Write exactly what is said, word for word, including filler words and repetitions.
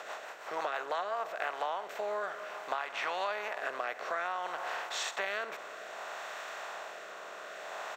whom I love and long for, my joy and my crown, stand